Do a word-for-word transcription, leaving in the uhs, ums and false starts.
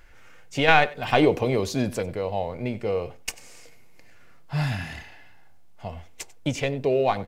其他还有朋友是整个吼那个，唉，好一千多万